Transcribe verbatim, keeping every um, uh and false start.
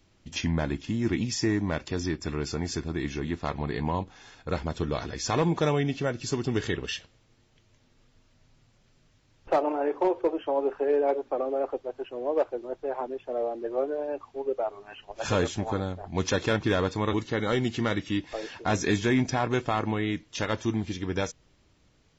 چین ملکی رئیس مرکز اطلاع رسانی ستاد اجرایی فرمان امام رحمت الله علیه. سلام میکنم آقای نیکی ملکی، صبحتون بخیر باشه. سلام علیکم، صبح شما بخیر. عرض سلام برای خدمت شما و خدمت همه شنوندگان خوب برنامه شما. خواهش میکنم، متشکرم که دعوت ما را قبول کردین. آقای نیکی ملکی، از اجرای این طرح بفرمایید چقدر طول میکشه که به دست